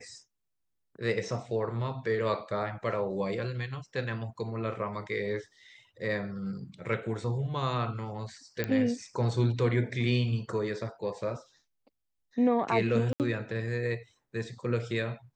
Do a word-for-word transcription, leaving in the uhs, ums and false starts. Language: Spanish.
de esa forma, pero acá en Paraguay al menos tenemos como la rama que es em, recursos humanos, Mm, tenés consultorio clínico y esas cosas no, que los aquí, estudiantes de, de psicología.